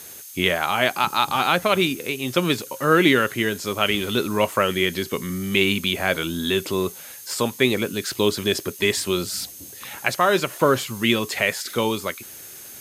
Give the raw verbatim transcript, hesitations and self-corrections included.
Yeah, I, I I thought he, in some of his earlier appearances, I thought he was a little rough around the edges, but maybe had a little something, a little explosiveness. But this was, as far as a first real test goes, like